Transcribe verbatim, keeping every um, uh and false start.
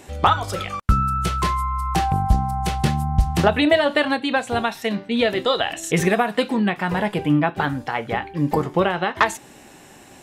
¡Vamos allá! La primera alternativa es la más sencilla de todas. Es grabarte con una cámara que tenga pantalla incorporada. Así